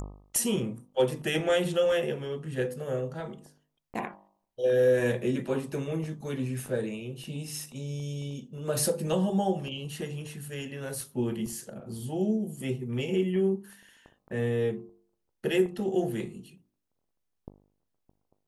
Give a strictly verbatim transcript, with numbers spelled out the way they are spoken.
Sim, pode ter, mas não é, o meu objeto não é uma camisa. Tá. É, ele pode ter um monte de cores diferentes e mas só que normalmente a gente vê ele nas cores azul, vermelho, é, preto ou verde.